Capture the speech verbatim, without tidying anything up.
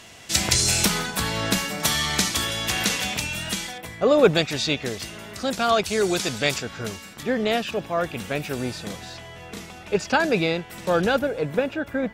Hello Adventure Seekers, Clint Pollock here with Adventure Crew, your National Park Adventure resource. It's time again for another Adventure Crew